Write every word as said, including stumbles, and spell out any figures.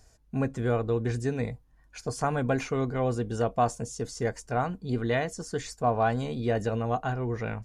Мы твердо убеждены, что самой большой угрозой безопасности всех стран является существование ядерного оружия.